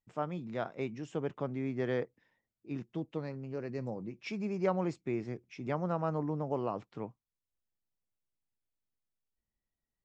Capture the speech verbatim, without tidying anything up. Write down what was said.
famiglia e giusto per condividere il tutto nel migliore dei modi, ci dividiamo le spese, ci diamo una mano l'uno con l'altro.